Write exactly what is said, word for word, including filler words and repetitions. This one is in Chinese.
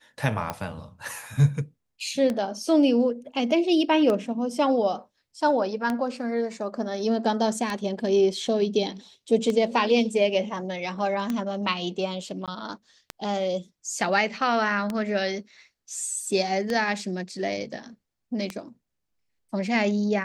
太麻烦了。是的，送礼物，哎，但是一般有时候像我，像我一般过生日的时候，可能因为刚到夏天，可以收一点，就直接发链接给他们，然后让他们买一点什么，呃，小外套啊，或者鞋子啊什么之类的那种，防晒衣呀。